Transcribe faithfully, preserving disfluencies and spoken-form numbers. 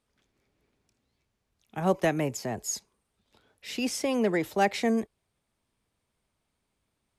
I hope that made sense. She's seeing the reflection